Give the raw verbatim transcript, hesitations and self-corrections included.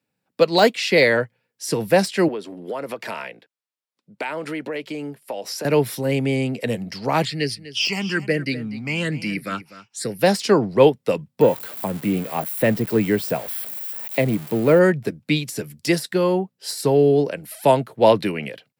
But like Cher, Sylvester was one of a kind. Boundary-breaking, falsetto-flaming, and androgynous, gender-bending man diva, Sylvester wrote the book on being authentically yourself. And he blurred the beats of disco, soul, and funk while doing it.